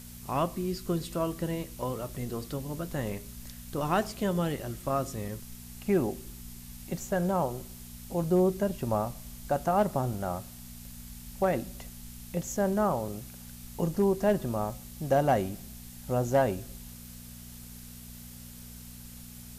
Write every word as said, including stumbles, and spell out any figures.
आप भी इसको इंस्टॉल करें और अपने दोस्तों को बताएं। तो आज के हमारे अल्फाज हैं Q, it's a noun, Urdu तर्जुमा कतार बांधना। क्वेल्ट, इट्स अ नाउन, उर्दू तर्जुमा दलाई, रज़ाई।